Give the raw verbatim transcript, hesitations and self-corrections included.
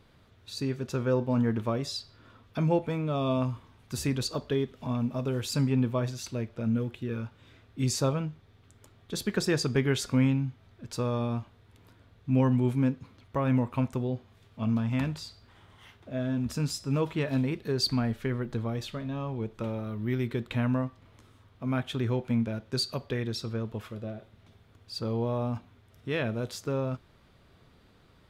see if it's available on your device. I'm hoping uh, to see this update on other Symbian devices like the Nokia E seven, just because it has a bigger screen. It's a uh, more movement, probably more comfortable on my hands. And since the Nokia N eight is my favorite device right now with a really good camera, I'm actually hoping that this update is available for that. So uh, yeah, that's the